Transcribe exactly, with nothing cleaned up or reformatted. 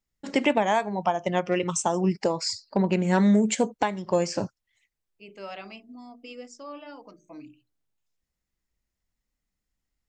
estoy preparada como para tener problemas adultos, como que me da mucho pánico eso. ¿Y tú ahora mismo vives sola o con tu familia?